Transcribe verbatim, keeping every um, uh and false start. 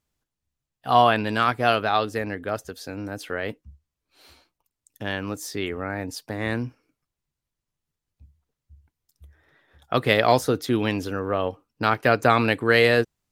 Oh, and the knockout of Alexander Gustafsson. That's right. And let's see, Ryan Spann. Okay, also two wins in a row. Knocked out Dominic Reyes.